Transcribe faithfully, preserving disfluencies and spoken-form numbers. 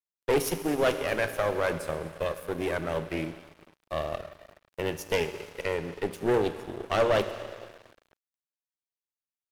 basically like N F L Red Zone, but for the M L B, uh, and it's daily, and it's really cool. I like